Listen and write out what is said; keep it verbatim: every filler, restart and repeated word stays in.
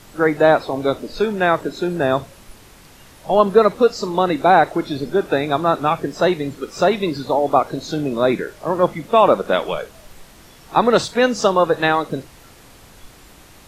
grade that, so I'm going to consume now, consume now. Oh, I'm going to put some money back, which is a good thing. I'm not knocking savings, but savings is all about consuming later. I don't know if you've thought of it that way. I'm going to spend some of it now and consume.